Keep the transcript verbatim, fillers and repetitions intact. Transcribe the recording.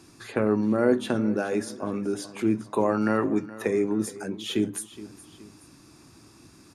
Her merchandise on the street corner with tables and chits.